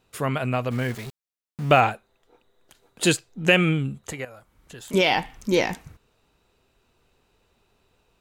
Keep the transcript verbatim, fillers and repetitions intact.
from another movie. But just them together. Just Yeah, yeah.